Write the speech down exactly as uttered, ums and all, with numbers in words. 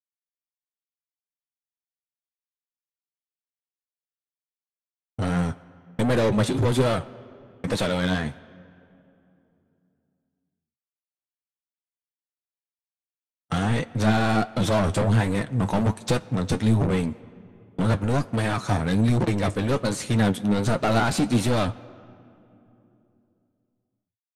À, đến bây đầu mày chịu thua chưa? Người ta trả lời này. Đấy, ra rồi trong hành ấy nó có một cái chất là chất lưu huỳnh, nó gặp nước. Mày khảo đến lưu huỳnh gặp với nước là khi nào nó tạo ra axit gì chưa?